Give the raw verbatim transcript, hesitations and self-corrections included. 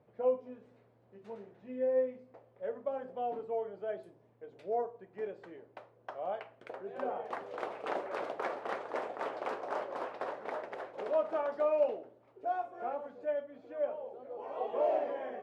coaches, between G As, everybody involved in this organization has worked to get us here. All right? Good job. So what's our goal? Conference championship.